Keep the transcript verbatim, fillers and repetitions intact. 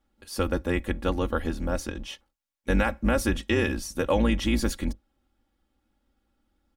so that they could deliver his message. And that message is that only Jesus can